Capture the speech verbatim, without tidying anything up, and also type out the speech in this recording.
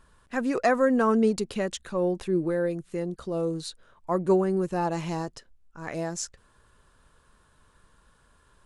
Have you ever known me to catch cold through wearing thin clothes or going without a hat? I asked.